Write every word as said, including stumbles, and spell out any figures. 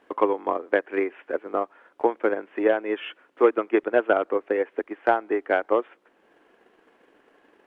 alkalommal vett részt ezen a konferencián, és tulajdonképpen ezáltal fejezte ki szándékát azt,